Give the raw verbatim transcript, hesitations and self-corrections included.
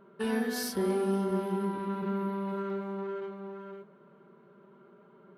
You're saying